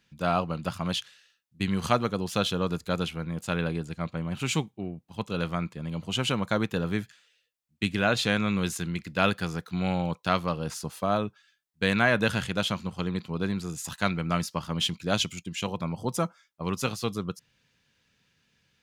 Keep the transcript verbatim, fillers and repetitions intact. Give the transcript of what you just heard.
עמדה ארבע, עמדה חמש, במיוחד בכדורסל של עודד קטש, ואני יצא לי להגיד את זה כמה פעמים, אני חושב שהוא פחות רלוונטי, אני גם חושב שמכבי תל אביב, בגלל שאין לנו איזה מגדל כזה כמו טאבר סופל, בעיניי הדרך היחידה שאנחנו יכולים להתמודד עם זה, זה שחקן בעמדה מספר חמש עם קליעה, שפשוט תמשוך אותם החוצה, אבל הוא צריך לעשות את זה